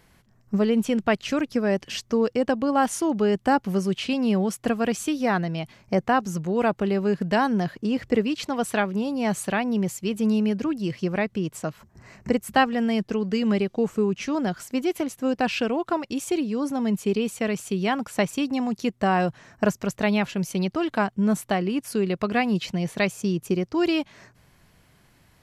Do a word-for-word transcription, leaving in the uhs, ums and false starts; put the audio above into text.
Валентин подчеркивает, что это был особый этап в изучении острова россиянами, этап сбора полевых данных и их первичного сравнения с ранними сведениями других европейцев. Представленные труды моряков и ученых свидетельствуют о широком и серьезном интересе россиян к соседнему Китаю, распространявшемся не только на столицу или пограничные с Россией территории,